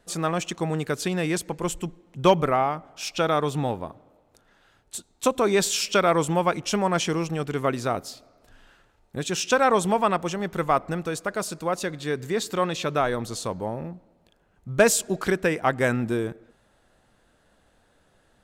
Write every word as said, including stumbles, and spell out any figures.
Racjonalności komunikacyjnej jest po prostu dobra, szczera rozmowa. Co to jest szczera rozmowa i czym ona się różni od rywalizacji? Wiecie, szczera rozmowa na poziomie prywatnym to jest taka sytuacja, gdzie dwie strony siadają ze sobą bez ukrytej agendy,